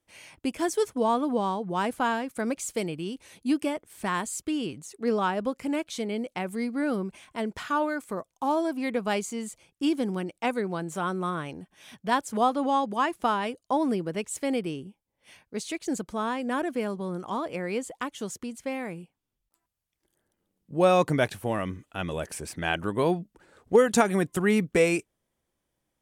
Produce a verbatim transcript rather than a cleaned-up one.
Because with wall-to-wall Wi-Fi from Xfinity, you get fast speeds, reliable connection in every room, and power for all of your devices, even when everyone's online. That's wall-to-wall Wi-Fi only with Xfinity. Restrictions apply, not available in all areas. Actual speeds vary. Welcome back to Forum. I'm Alexis Madrigal. We're talking with three Bay